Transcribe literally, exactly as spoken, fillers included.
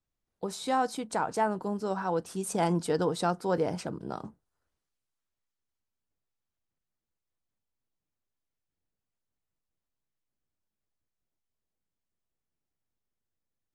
我需要去找这样的工作的话，我提前你觉得我需要做点什么呢？